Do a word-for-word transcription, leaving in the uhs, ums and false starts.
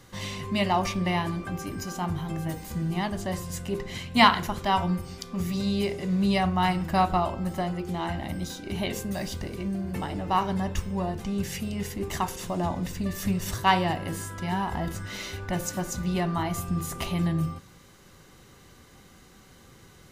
mehr lauschen lernen und sie in Zusammenhang setzen. Ja? Das heißt, es geht ja einfach darum, wie mir mein Körper mit seinen Signalen eigentlich helfen möchte in meine wahre Natur, die viel, viel kraftvoller und viel, viel freier ist, ja, als das, was wir meistens kennen.